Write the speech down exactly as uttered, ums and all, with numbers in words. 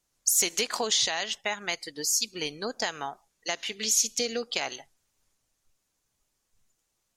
Ces décrochages permettent de cibler notamment la publicité locale.